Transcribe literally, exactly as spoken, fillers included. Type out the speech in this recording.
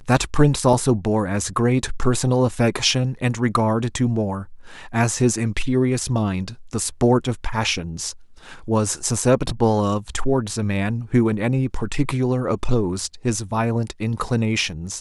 That prince also bore as great personal affection and regard to More, as his imperious mind, the sport of passions, was susceptible of towards a man who in any particular opposed his violent inclinations.